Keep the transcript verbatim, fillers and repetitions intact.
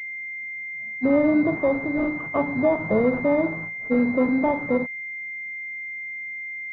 During the first week of the Air Force, he conducted